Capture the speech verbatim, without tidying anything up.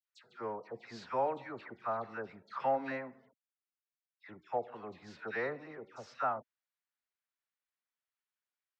questo episodio che parla di come il popolo di Israele è passato